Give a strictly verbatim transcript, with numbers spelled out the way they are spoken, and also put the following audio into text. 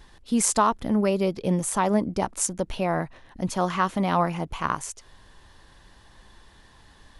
He stopped and waited in the silent depths of the pear until half an hour had passed.